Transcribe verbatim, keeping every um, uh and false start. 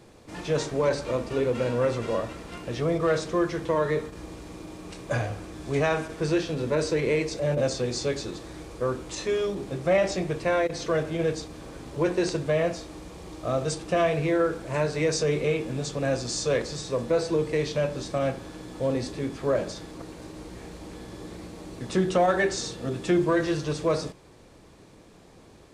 just west of Toledo Bend Reservoir. As you ingress towards your target, we have positions of S A eights and S A sixes. There are two advancing battalion strength units with this advance. Uh, this battalion here has the S A eight and this one has a six. This is our best location at this time on these two threats. Your two targets are the two bridges just west of